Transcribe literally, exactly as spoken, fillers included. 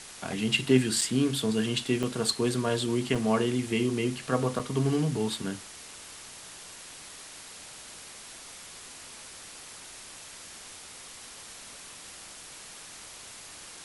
A gente teve os Simpsons, a gente teve outras coisas, mas o Rick and Morty ele veio meio que pra botar todo mundo no bolso, né?